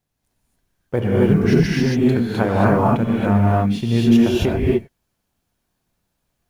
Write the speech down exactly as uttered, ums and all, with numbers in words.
Bei den Olympischen Spielen tritt Taiwan unter dem Namen Chinesischer Taipeh.